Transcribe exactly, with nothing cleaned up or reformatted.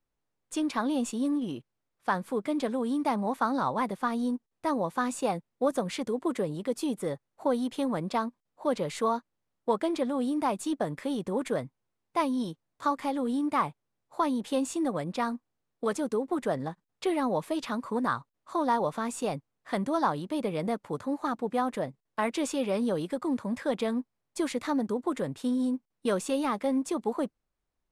经常练习英语，反复跟着录音带模仿老外的发音，但我发现我总是读不准一个句子或一篇文章，或者说，我跟着录音带基本可以读准，但一抛开录音带，换一篇新的文章，我就读不准了，这让我非常苦恼。后来我发现，很多老一辈的人的普通话不标准，而这些人有一个共同特征，就是他们读不准拼音，有些压根就不会